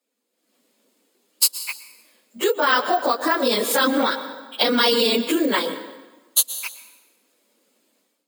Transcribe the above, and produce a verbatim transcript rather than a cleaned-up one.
Duba akoko kamiensa ho a ema yen dunan.